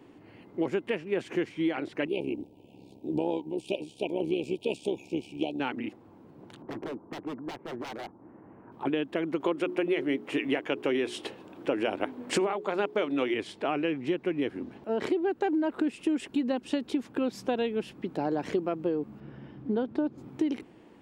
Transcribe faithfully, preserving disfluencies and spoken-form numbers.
Może też jest chrześcijańska, nie wiem. Bo starowiejrzy też są chrześcijanami. Tak jak nasza wiara. Ale tak do końca to nie wiem, czy, jaka to jest ta wiara. Suwałka na pewno jest, ale gdzie to nie wiem. Chyba tam na Kościuszki naprzeciwko starego szpitala chyba był. No to tylko...